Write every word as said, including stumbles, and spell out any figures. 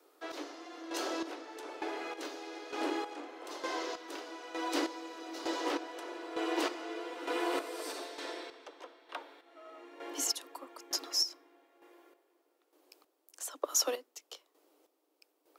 Bizi çok korkuttunuz. Sabah zor ettik.